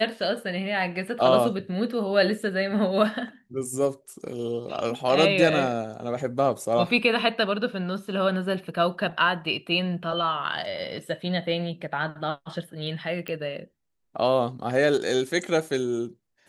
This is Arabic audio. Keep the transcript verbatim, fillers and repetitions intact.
كارثة اصلا، هي عجزت خلاص اه وبتموت وهو لسه زي ما هو. بالظبط. ال- الحوارات دي ايوه ايوه. انا انا بحبها وفي بصراحة. كده حتة برضه في النص اللي هو نزل في كوكب قعد دقيقتين طلع آه، سفينة تاني كانت عدى عشر سنين حاجة كده يعني. اه ما هي ال- الفكرة في ال...